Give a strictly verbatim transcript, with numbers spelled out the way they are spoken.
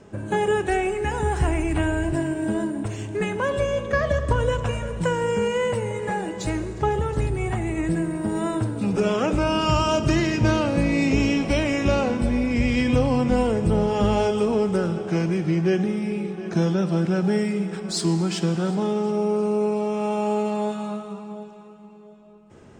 కనివినని కలవరమే సుమశరమా